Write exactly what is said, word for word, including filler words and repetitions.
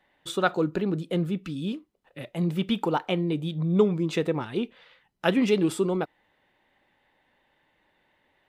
Sarà col premio di M V P, eh, M V P con la N di non vincete mai, aggiungendo il suo nome